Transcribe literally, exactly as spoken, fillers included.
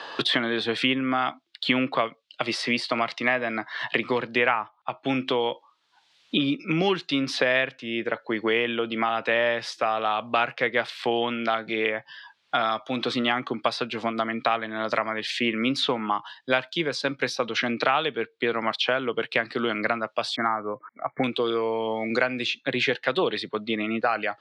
produzione dei suoi film, chiunque avesse visto Martin Eden ricorderà appunto i molti inserti, tra cui quello di Malatesta, la barca che affonda, che Uh, appunto segna anche un passaggio fondamentale nella trama del film. Insomma, l'archivio è sempre stato centrale per Pietro Marcello, perché anche lui è un grande appassionato, appunto un grande ricercatore, si può dire, in Italia,